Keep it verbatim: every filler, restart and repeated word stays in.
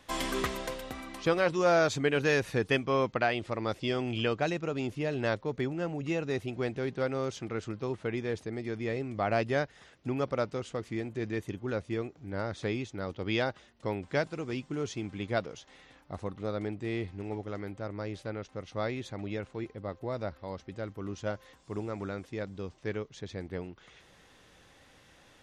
Son as dúas menos dez, tempo para a información local e provincial na COPE. Unha muller de cincuenta e oito anos resultou ferida este mediodía en Baralla nun aparatoso accidente de circulación na A seis, na autovía, con catro vehículos implicados. Afortunadamente non houbo que lamentar máis danos persoais. A muller foi evacuada ao Hospital Polusa por unha ambulancia do cero sesenta e un.